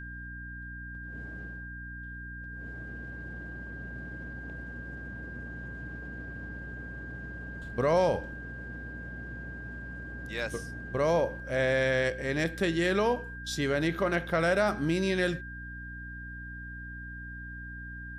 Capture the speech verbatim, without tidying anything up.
Bro. Yes. Bro, eh, en este hielo, si venís con escalera, mini en el...